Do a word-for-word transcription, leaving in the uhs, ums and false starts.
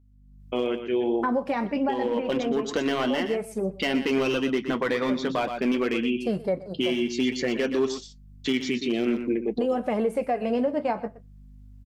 जो हाँ, वो कैंपिंग वाला तो अपन स्पोर्ट्स करने वाले हैं, yes, yes. कैंपिंग वाला भी देखना पड़ेगा, उनसे बात करनी पड़ेगी ठीक है, ठीक कि सीट्स हैं क्या, दो सीट्स ही चाहिए उनको। नहीं और पहले से कर लेंगे ना तो क्या पता